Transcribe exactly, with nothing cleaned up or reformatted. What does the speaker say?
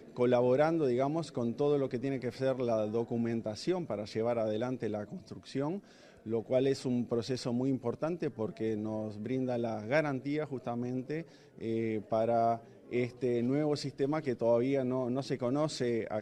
colaborando, digamos, con todo lo que tiene que ser la documentación para llevar adelante la construcción, lo cual es un proceso muy importante porque nos brinda la garantía justamente eh, para este nuevo sistema que todavía no, no se conoce.